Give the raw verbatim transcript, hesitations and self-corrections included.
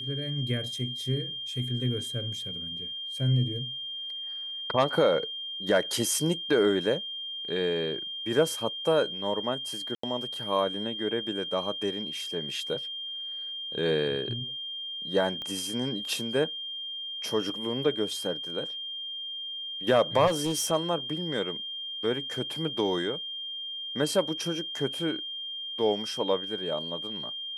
en gerçekçi şekilde göstermişler bence. Sen ne diyorsun? Kanka ya kesinlikle öyle. Ee, biraz hatta normal çizgi romandaki haline göre bile daha derin işlemişler. Ee, Hı. Yani dizinin içinde çocukluğunu da gösterdiler. Ya Evet. bazı insanlar bilmiyorum böyle kötü mü doğuyor? Mesela bu çocuk kötü doğmuş olabilir ya, anladın mı?